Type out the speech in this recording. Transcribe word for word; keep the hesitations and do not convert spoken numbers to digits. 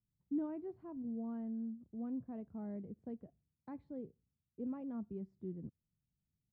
No, I just have one one credit card. It's like actually it might not be a student.